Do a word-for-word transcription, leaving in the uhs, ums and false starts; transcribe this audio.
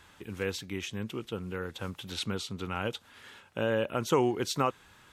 investigation into it and their attempt to dismiss and deny it. Uh, and so it's not